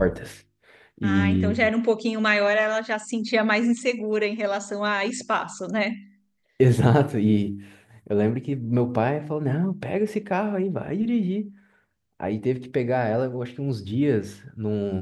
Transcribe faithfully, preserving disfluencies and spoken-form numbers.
portas. Ah, então já E era um pouquinho maior, ela já se sentia mais insegura em relação a espaço, né? exato, e eu lembro que meu pai falou: "Não, pega esse carro aí, vai dirigir". Aí teve que pegar ela, eu acho que uns dias num